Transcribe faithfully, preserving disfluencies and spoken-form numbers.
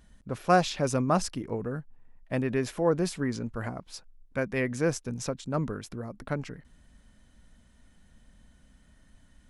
The flesh has a musky odor, and it is for this reason, perhaps, that they exist in such numbers throughout the country.